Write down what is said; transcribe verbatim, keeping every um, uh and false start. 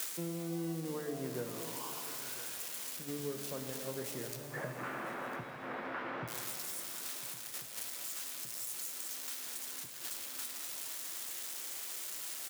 Mm, where did you go? You were plugged in over here. Okay.